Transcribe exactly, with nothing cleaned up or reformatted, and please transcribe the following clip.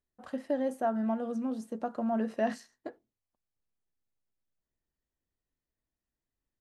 préféré ça, mais malheureusement, je sais pas comment le faire.